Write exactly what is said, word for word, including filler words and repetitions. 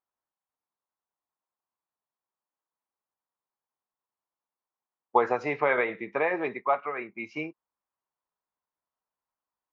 Pues así fue, veintitrés, veinticuatro, veinticinco.